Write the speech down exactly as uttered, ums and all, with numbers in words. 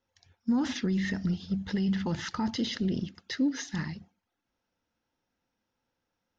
Most recently he played for Scottish League Two side